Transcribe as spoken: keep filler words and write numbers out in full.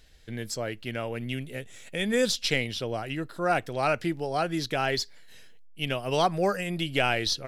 And it's like, you know, and you, and it has changed a lot. You're correct. A lot of people, a lot of these guys, you know, a lot more indie guys